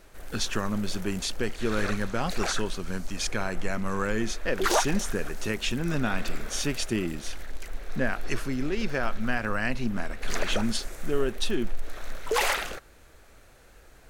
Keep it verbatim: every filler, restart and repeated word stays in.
Astronomers have been speculating about the source of empty sky gamma rays ever since their detection in the nineteen sixties. Now, if we leave out matter-antimatter collisions, there are two